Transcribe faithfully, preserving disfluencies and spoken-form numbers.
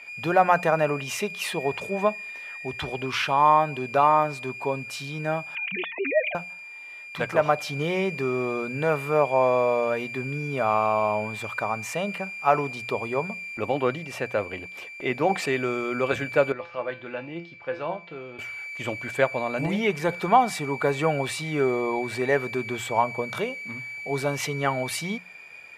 de la maternelle au lycée qui se retrouvent autour de chants, de danse, de comptines, toute D'accord. la matinée de neuf heures trente à onze heures quarante-cinq à l'auditorium. Le vendredi dix-sept avril. Et donc c'est le, le résultat de leur travail de l'année qu'ils présentent, euh, qu'ils ont pu faire pendant l'année? Oui, exactement. C'est l'occasion aussi euh, aux élèves de, de se rencontrer, mmh. aux enseignants aussi.